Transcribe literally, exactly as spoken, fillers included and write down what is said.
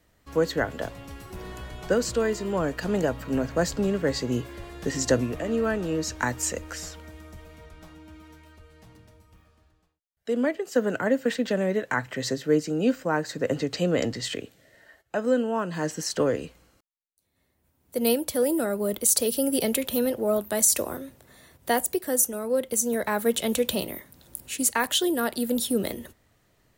Sports Roundup. Those stories and more are coming up from Northwestern University. This is W N U R News at six. The emergence of an artificially generated actress is raising new flags for the entertainment industry. Evelyn Wan has the story. The name Tilly Norwood is taking the entertainment world by storm. That's because Norwood isn't your average entertainer. She's actually not even human.